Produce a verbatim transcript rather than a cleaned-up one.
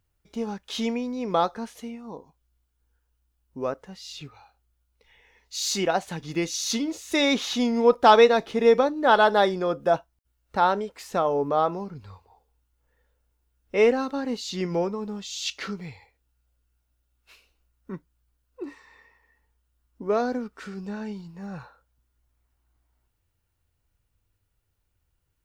手は君に任せよう。私は白鷺で新製品を食べなければならないのだ。民草を守るのも選ばれし者の宿命。悪くないな。